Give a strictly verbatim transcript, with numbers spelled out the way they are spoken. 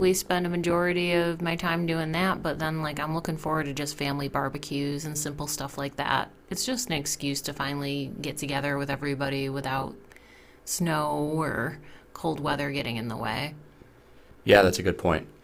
We spend a majority of my time doing that, but then like I'm looking forward to just family barbecues and simple stuff like that. It's just an excuse to finally get together with everybody without snow or cold weather getting in the way. Yeah, that's a good point.